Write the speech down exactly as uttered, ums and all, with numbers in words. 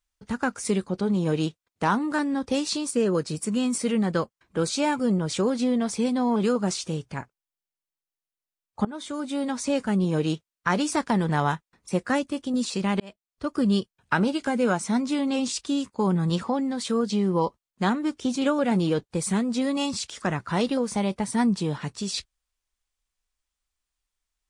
高くすることにより弾丸の低伸性を実現するなど、ロシア軍の小銃の性能を凌駕していた。この小銃の成果により、有坂の名は世界的に知られ、特にアメリカではさんじゅうねん式以降の日本の小銃を南部キジローラによってさんじゅうねん式から改良されたさんじゅうはち式